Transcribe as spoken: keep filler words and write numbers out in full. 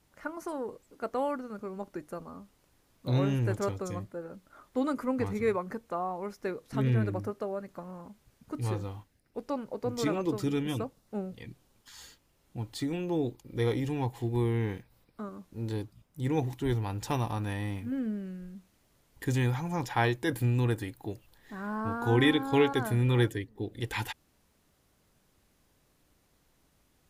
향수가 떠오르는 그런 음악도 있잖아. 너 어렸을 음, 때 맞지, 들었던 맞지. 음악들은. 너는 그런 게 되게 맞아. 많겠다. 어렸을 때 자기 전에도 막 음, 들었다고 하니까. 그치? 맞아. 어떤 어떤 노래가 지금도 좀 들으면, 있어? 어. 예, 어, 지금도 내가 이루마 곡을, 어. 이제, 이루마 곡 중에서 많잖아, 안에. 음. 그 중에 항상 잘 때 듣는 노래도 있고, 뭐, 거리를 걸을 때 아. 듣는 노래도 있고, 이게 다